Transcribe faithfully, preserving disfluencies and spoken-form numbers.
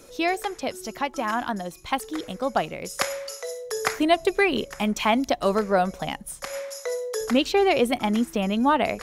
Here are some tips to cut down on those pesky ankle biters. Clean up debris and tend to overgrown plants. Make sure there isn't any standing water.